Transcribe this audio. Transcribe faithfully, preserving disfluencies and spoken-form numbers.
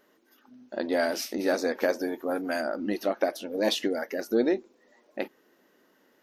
Ugye ez így azért kezdődik, mert mi traktátusunk az esküvel kezdődik.